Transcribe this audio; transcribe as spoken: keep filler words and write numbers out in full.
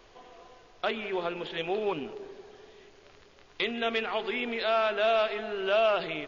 أيها المسلمون، إن من عظيم آلاء الله